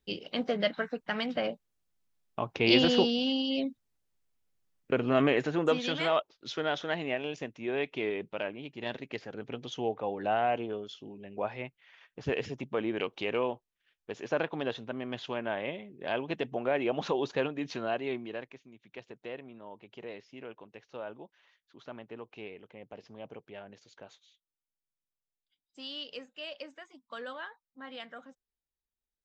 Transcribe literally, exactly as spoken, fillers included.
entender perfectamente. Ok, esa es, Y perdóname, esta segunda sí, opción dime. suena, suena, suena genial en el sentido de que para alguien que quiera enriquecer de pronto su vocabulario, su lenguaje, ese, ese tipo de libro, quiero, pues esa recomendación también me suena, ¿eh? Algo que te ponga, digamos, a buscar un diccionario y mirar qué significa este término, o qué quiere decir, o el contexto de algo, es justamente lo que, lo que me parece muy apropiado en estos casos. Sí, es que esta psicóloga, Marian Rojas,